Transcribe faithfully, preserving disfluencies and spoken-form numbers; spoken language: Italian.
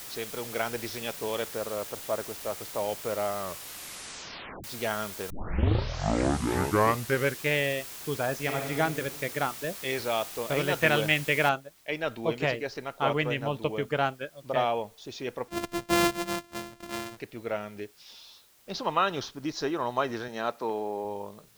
sempre un grande disegnatore per, per fare questa, questa opera gigante. Gigante perché... Scusa, eh, si chiama gigante perché è grande? Esatto. È letteralmente grande? È in A due, okay. Invece che essere in A quattro. Ah, quindi è molto più grande. Okay. Bravo, sì sì, è proprio anche più grandi. Insomma, Magnus dice, io non ho mai disegnato